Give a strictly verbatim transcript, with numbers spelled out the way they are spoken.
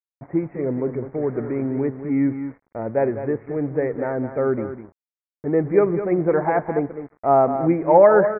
teaching. I'm looking forward to being with you. Uh, that is this Wednesday at nine thirty. And then a few other things that are happening. Um, we are